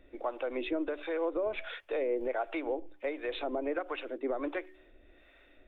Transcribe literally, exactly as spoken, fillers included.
En cuanto a emisión de C O dos, eh, negativo, ¿eh? Y de esa manera, pues efectivamente